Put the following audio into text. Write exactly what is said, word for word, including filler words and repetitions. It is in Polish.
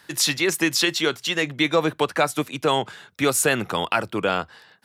trzydziesty trzeci odcinek biegowych podcastów i tą piosenką Artura